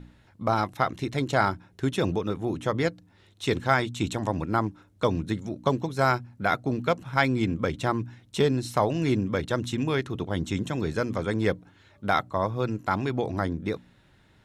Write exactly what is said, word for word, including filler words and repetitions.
Bà Phạm Thị Thanh Trà, Thứ trưởng Bộ Nội vụ cho biết, triển khai chỉ trong vòng một năm, Cổng Dịch vụ Công Quốc gia đã cung cấp hai nghìn bảy trăm trên sáu nghìn bảy trăm chín mươi thủ tục hành chính cho người dân và doanh nghiệp, đã có hơn tám mươi bộ ngành địa